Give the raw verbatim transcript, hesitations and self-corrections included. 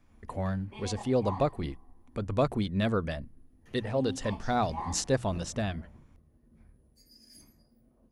The corn was a field of buckwheat, but the buckwheat never bent. It held its head proud and stiff on the stem.